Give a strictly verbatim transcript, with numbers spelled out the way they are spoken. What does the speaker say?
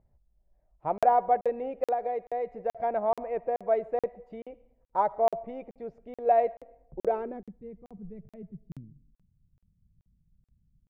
हमरा बड्ड नीक लगैत अछि जखन हम एतय बैसैत छी आ कॉफीक चुस्की लैत उड़ानक टेक ऑफ देखैत छी।